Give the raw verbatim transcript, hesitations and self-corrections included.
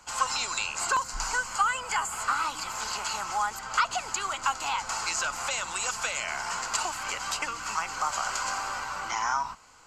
For Muni. Stop! He'll find us. I defeated him once. I can do it again. Is a family affair. Tophia killed my mother. Now,